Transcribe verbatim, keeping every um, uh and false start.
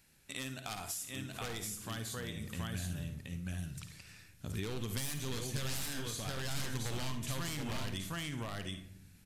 in us. In we pray us. in Christ's pray name. In Christ's name. Amen. Uh, the old evangelist Harry Irons of a long train riding. Train riding.